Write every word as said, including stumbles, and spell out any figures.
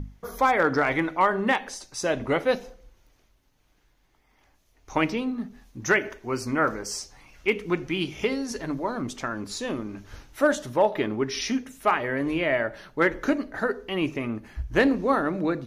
Fire Dragon are next, said Griffith. Pointing, Drake was nervous. It would be his and Worm's turn soon. First Vulcan would shoot fire in the air where it couldn't hurt anything. Then Worm would